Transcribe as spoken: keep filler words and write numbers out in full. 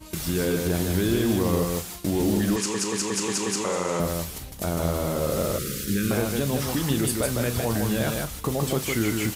d'y, d'y arriver, ou, euh, ou, ou il ose, euh, euh, il l'a bien enfoui, mais il n'ose pas le mettre en lumière. Comment toi tu, tu